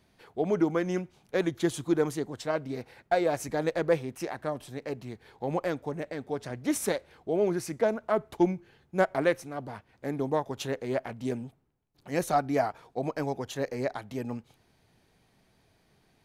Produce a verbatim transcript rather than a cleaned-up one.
omo de omanim e de chesuku dem se ekochira de e ya sika ne ebe hiti account ne e de omo enko ne enko cha gise omo se sika na atom na alert na ba endo ba kochire eye ade am yes ade a omo enko kochire eye ade no